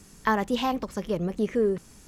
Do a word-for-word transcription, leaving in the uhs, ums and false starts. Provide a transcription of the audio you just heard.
เอาละที่แห้งตกสะเก็ดเมื่อกี้คือ